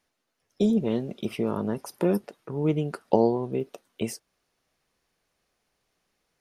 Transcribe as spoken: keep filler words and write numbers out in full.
Even if you are an expert, reading all of it is